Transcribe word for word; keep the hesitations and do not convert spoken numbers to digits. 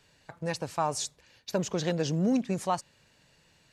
Nesta fase estamos com as rendas muito inflacionadas.